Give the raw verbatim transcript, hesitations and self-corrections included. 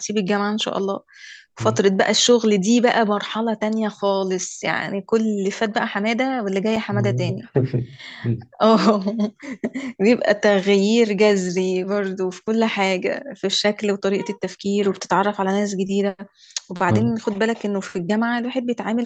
هسيب الجامعة ان شاء الله. مم. فترة بقى الشغل دي بقى مرحلة تانية خالص، يعني كل اللي فات بقى حمادة واللي جاي حمادة تاني. اه. بيبقى تغيير جذري برضو في كل حاجة، في الشكل وطريقة التفكير، وبتتعرف على ناس جديدة. اه. وبعدين خد بالك انه في الجامعة الواحد بيتعامل